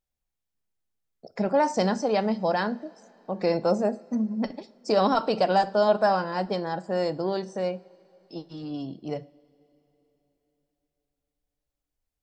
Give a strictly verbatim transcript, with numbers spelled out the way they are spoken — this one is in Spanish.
Creo que la cena sería mejor antes, porque entonces, si vamos a picar la torta, van a llenarse de dulce y, y de...